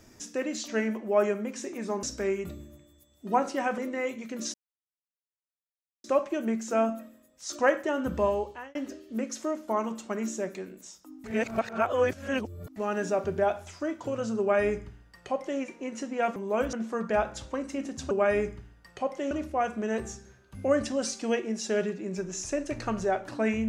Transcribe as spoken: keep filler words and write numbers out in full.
Steady stream while your mixer is on speed. Once you have it in there, you can stop your mixer, scrape down the bowl and mix for a final twenty seconds. Liners up about three quarters of the way. Pop these into the oven low for about twenty to twenty away. Pop these twenty-five minutes or until a skewer inserted into the center comes out clean.